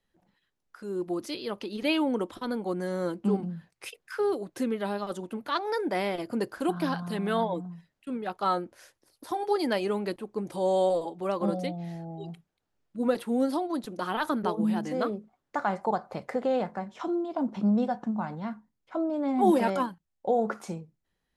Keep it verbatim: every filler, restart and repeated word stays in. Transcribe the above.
그 뭐지? 이렇게 일회용으로 파는 거는 좀 음. 퀴크 오트밀이라 해가지고 좀 깎는데, 근데 그렇게 하- 되면 아, 좀 약간 성분이나 이런 게 조금 더 뭐라 그러지? 어, 몸에 좋은 성분이 좀 날아간다고 해야 되나? 뭔지 딱 알 것 같아. 그게 약간 현미랑 백미 같은 거 아니야? 현미는 오, 이제, 약간 어, 그치.